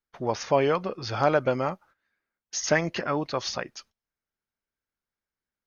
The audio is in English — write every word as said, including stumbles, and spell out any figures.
was fired, the "Alabama" sank out of sight.